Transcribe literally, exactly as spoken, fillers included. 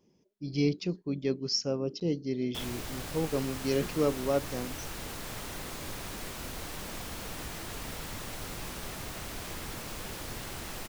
Igihe cyo kujya gusaba cyegereje umukobwa amubwira ko iwabo babyanze